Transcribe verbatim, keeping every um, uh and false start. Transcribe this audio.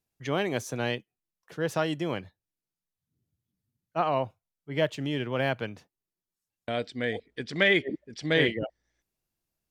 joining us tonight. Chris, how you doing? Uh-oh, we got you muted. What happened? Uh, it's me. It's me. It's me.